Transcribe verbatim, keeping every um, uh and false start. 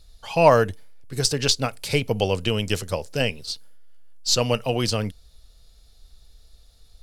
hard because they're just not capable of doing difficult things. Someone always on